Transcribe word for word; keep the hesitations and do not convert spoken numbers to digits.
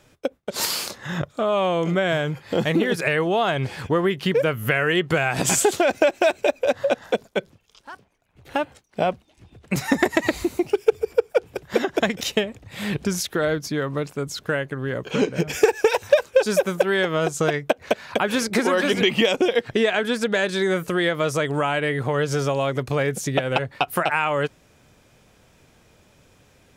Oh, man. And here's A one, where we keep the very best. Hup. Hup. I can't describe to you how much that's cracking me up right now. Just the three of us, like, I'm just cause working I'm just, together. Yeah, I'm just imagining the three of us like riding horses along the plains together for hours.